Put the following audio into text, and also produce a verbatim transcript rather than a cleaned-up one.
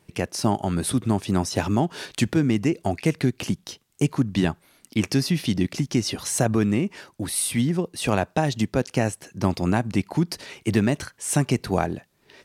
quatre cents en me soutenant financièrement, tu peux m'aider en quelques clics. Écoute bien, il te suffit de cliquer sur s'abonner ou suivre sur la page du podcast dans ton app d'écoute et de mettre cinq étoiles.